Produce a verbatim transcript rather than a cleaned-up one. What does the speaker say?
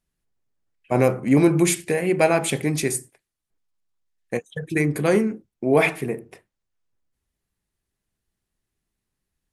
انا يوم البوش بتاعي بلعب شكلين شيست، شكل انكلاين وواحد فلات.